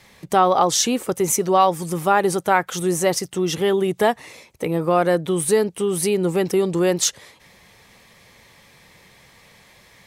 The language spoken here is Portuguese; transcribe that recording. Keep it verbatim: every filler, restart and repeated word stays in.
O tal Al-Shifa tem sido alvo de vários ataques do exército israelita e tem agora duzentos e noventa e um doentes